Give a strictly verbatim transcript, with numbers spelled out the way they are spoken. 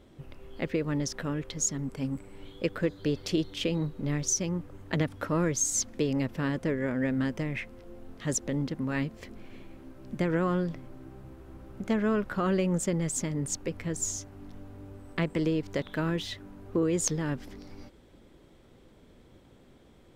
Everyone is called to something. It could be teaching, nursing, and of course being a father or a mother, husband and wife. They're all, they're all callings in a sense, because I believe that God, who is love,